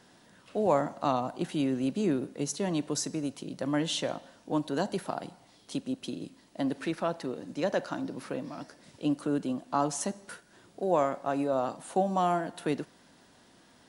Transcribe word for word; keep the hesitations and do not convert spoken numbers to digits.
Or uh, if you review, is there any possibility that Malaysia want to ratify T P P and prefer to the other kind of framework, including R C E P or uh, your former trade